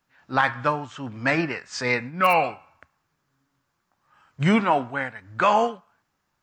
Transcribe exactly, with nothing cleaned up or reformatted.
like those who made it said, no, you know where to go.